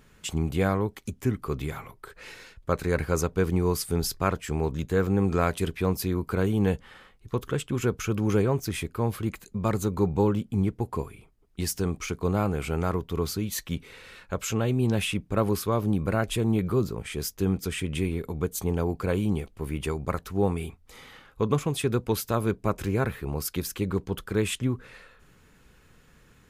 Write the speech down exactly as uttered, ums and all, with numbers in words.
z nim dialog i tylko dialog. Patriarcha zapewnił o swym wsparciu modlitewnym dla cierpiącej Ukrainy i podkreślił, że przedłużający się konflikt bardzo go boli i niepokoi. Jestem przekonany, że naród rosyjski, a przynajmniej nasi prawosławni bracia nie godzą się z tym, co się dzieje obecnie na Ukrainie, powiedział Bartłomiej. Odnosząc się do postawy patriarchy moskiewskiego, podkreślił,